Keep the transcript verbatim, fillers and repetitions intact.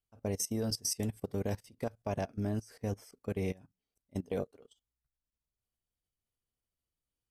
Ha aparecido en sesiones fotográficas para Men's Health Korea, entre otros.